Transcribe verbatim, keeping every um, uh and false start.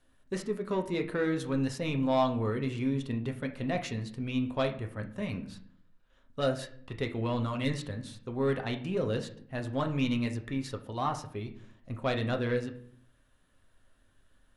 This difficulty occurs when the same long word is used in different connections to mean quite different things. Thus, to take a well-known instance, the word idealist has one meaning as a piece of philosophy and quite another as a